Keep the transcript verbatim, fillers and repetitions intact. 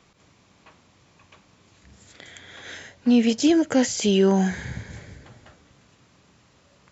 невидимка сью